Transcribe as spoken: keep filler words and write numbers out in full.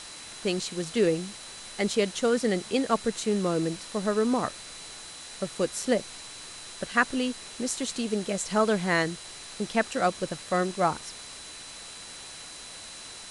thing she was doing, and she had chosen an inopportune moment for her remark. Her foot slipped, but happily Mister Stephen Guest held her hand and kept her up with a firm grasp.